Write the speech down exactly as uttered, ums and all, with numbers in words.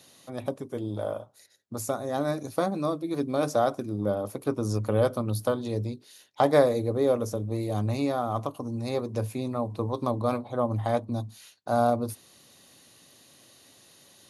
يعني حتة ال بس يعني فاهم إن هو بييجي في دماغي ساعات ال فكرة الذكريات والنوستالجيا دي حاجة إيجابية والّا سلبية؟ يعني هي أعتقد إن هي بتدفينا وبتربطنا بجوانب حلوة من حياتنا، آآ بت